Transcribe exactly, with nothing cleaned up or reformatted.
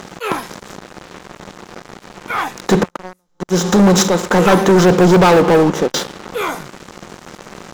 Ты будешь думать, что сказать, ты уже по ебалу получишь.